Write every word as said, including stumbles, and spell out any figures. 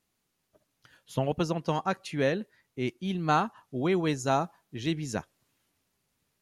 Son représentant actuel est Ilma Wewesa Gebiza.